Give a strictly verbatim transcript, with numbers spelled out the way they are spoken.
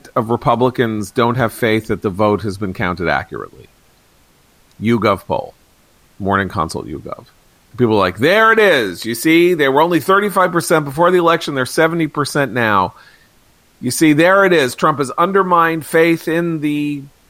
of Republicans don't have faith that the vote has been counted accurately. YouGov poll. Morning Consult YouGov. People are like, there it is. You see, they were only thirty-five percent before the election. They're seventy percent now. You see, there it is. Trump has undermined faith in the